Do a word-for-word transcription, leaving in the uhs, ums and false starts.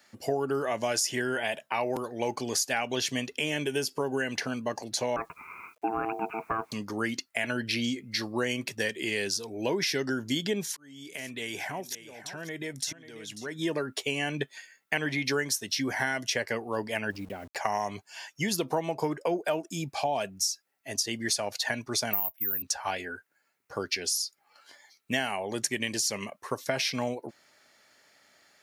Supporter of us here at our local establishment and this program, Turnbuckle Talk. Some great energy drink that is low sugar, vegan free, and a healthy alternative to those regular canned energy drinks that you have. Check out rogue energy dot com. Use the promo code O L E pods and save yourself ten percent off your entire purchase. Now, let's get into some professional